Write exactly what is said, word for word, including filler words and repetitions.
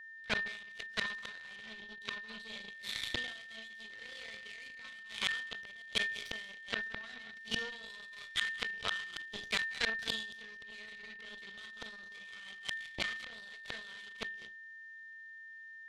programs to Crown Mountain, Idaho, Utah region. You know, as I mentioned earlier, Gary's got a half a benefit. It's a perform and fuel active body. It's got protein to repair and rebuild your muscles. It has natural electrolytes.